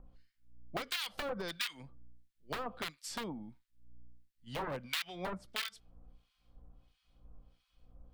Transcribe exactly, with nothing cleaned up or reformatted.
without further ado, welcome to your number one sports